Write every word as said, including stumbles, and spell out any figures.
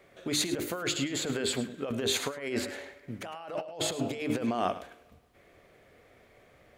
we see the first use of this, of this phrase, God also gave them up.